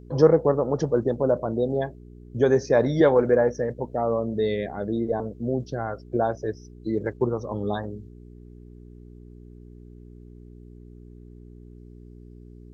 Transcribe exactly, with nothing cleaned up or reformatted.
yo recuerdo mucho por el tiempo de la pandemia, yo desearía volver a esa época donde habían muchas clases y recursos online.